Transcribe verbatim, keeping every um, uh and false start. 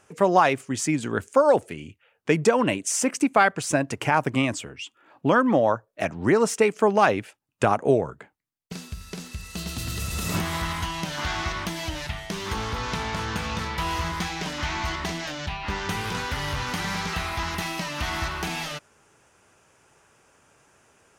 for Life receives a referral fee, they donate sixty-five percent to Catholic Answers. Learn more at real estate for life dot org.